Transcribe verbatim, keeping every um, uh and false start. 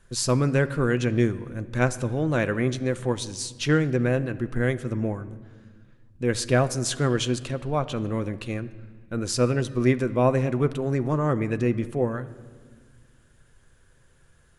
summoned their courage anew, and passed the whole night arranging their forces, cheering the men, and preparing for the morn. Their scouts and skirmishers kept watch on the northern camp, and the Southerners believed that while they had whipped only one army the day before,